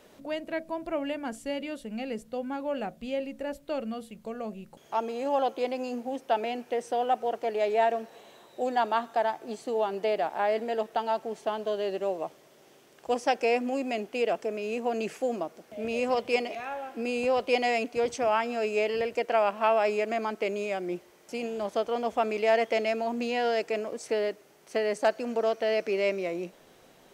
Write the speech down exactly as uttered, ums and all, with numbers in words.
encuentra con problemas serios en el estómago, la piel y trastornos psicológicos. A mi hijo lo tienen injustamente sola porque le hallaron una máscara y su bandera. A él me lo están acusando de droga, cosa que es muy mentira, que mi hijo ni fuma. Mi hijo tiene, mi hijo tiene veintiocho años y él es el que trabajaba y él me mantenía a mí. Sí, nosotros los familiares tenemos miedo de que no, se, se desate un brote de epidemia ahí.